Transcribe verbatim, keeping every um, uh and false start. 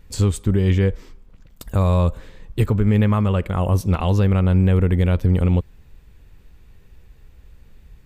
co jsou studie, že uh, jakoby my nemáme lék na, na Alzheimera, na neurodegenerativní onemocnění.